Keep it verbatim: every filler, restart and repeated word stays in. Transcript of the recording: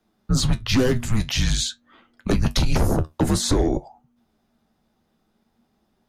Hands with jagged ridges, like the teeth of a saw.